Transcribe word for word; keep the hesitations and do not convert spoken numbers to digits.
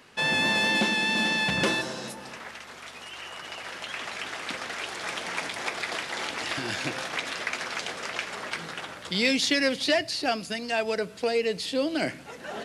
You should have said something. I would have played it sooner.